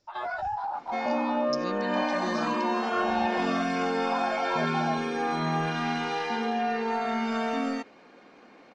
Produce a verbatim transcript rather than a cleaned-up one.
Две минуты назад.